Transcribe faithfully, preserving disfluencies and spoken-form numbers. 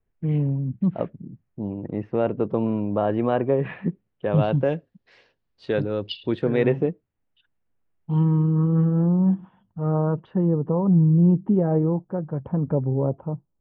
हम्म। अब हम्म, इस बार तो तुम बाजी मार गए। क्या बात है। चलो अब पूछो मेरे अच्छा। से। हम्म, अच्छा ये बताओ नीति आयोग का गठन कब हुआ था?